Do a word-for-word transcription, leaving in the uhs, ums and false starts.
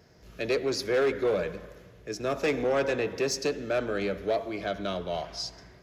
and it was very good, is nothing more than a distant memory of what we have now lost.